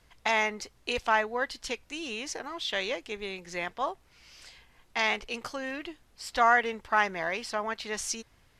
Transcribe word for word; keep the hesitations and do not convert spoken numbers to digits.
And if I were to tick these, and I'll show you, give you an example, and include starred in primary, so I want you to see